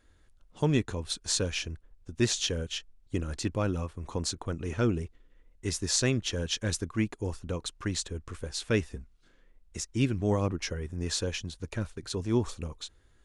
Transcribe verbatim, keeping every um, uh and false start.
Homyakov's assertion that this church, united by love and consequently holy, is the same church as the Greek Orthodox priesthood profess faith in, is even more arbitrary than the assertions of the Catholics or the Orthodox.